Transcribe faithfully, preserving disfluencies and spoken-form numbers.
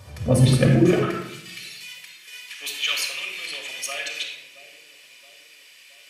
Was ich sehr gut finde.